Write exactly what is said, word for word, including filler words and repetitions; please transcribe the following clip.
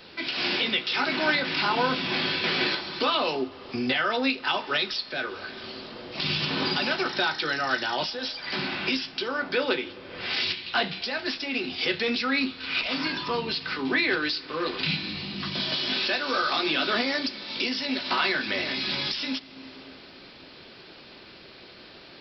In the category of power, Bo narrowly outranks Federer. Another factor in our analysis is durability. A devastating hip injury ended Bo's careers early. Federer, on the other hand, is an Iron Man. Since